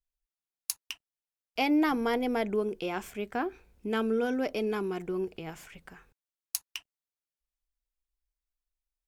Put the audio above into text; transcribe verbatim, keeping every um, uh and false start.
En nam mane maduong' e Afrika? Nam Lolwe en nam maduong' e Afrika.